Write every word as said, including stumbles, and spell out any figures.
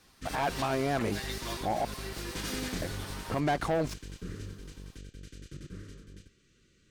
at Miami. Come back home.